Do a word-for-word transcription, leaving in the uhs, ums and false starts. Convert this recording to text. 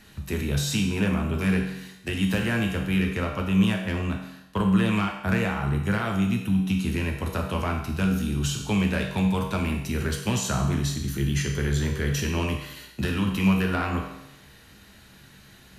teoria simile, ma al dovere degli italiani capire che la pandemia è un problema reale, grave di tutti, che viene portato avanti dal virus come dai comportamenti irresponsabili. Si riferisce per esempio ai cenoni dell'ultimo dell'anno